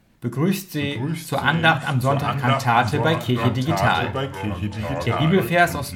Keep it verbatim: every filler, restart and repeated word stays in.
Begrüßt Sie Begrüßt zur Andacht am Sonntag Kantate bei Kirche Digital. Bei Kirche Digital. Der Bibelvers aus